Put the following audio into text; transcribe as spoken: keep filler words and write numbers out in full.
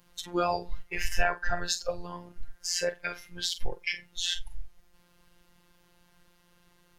'Tis well if thou comest alone, set of misfortunes.